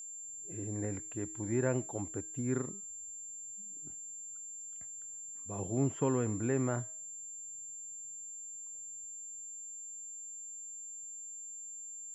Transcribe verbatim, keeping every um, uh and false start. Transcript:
en el que pudieran competir bajo un solo emblema